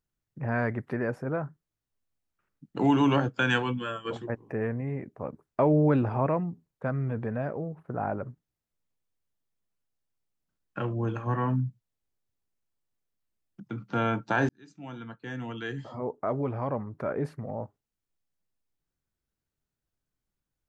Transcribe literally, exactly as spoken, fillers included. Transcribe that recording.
ها جبت لي أسئلة. قول قول واحد تاني أول ما بشوف. واحد تاني. طيب، أول هرم تم بناؤه في العالم. أول هرم. أنت أنت عايز اسمه ولا مكانه ولا إيه؟ هو أول هرم بتاع اسمه اه.